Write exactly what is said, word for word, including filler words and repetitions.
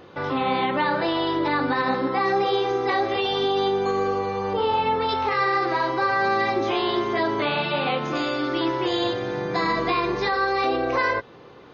Caroling among the leaves so green, here we come a wandering so fair to receive love and joy. Come